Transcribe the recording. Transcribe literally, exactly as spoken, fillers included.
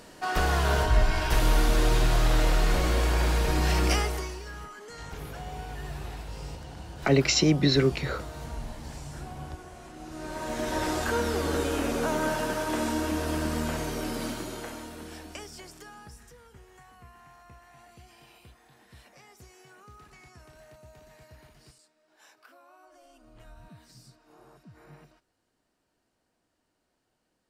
Алексей Безруких.